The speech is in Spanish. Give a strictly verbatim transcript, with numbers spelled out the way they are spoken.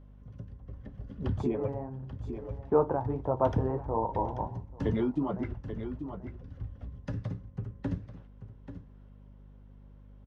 ¿Y qué, qué otras has visto aparte de eso? O... En el último, en el último